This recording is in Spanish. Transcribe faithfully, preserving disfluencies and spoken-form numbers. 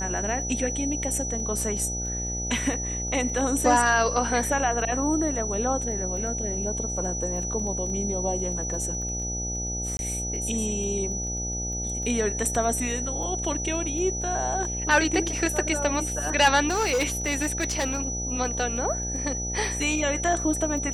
a ladrar, y yo aquí en mi casa tengo seis. Entonces wow. empieza a ladrar uno y luego el otro y luego el otro y el otro para tener como dominio, vaya, en la casa. Sí, sí, y sí. y ahorita estaba así de no, ¿por qué ahorita? ¿Por ahorita qué que justo que estamos ahorita? grabando estés escuchando un montón, ¿no? Sí, y ahorita justamente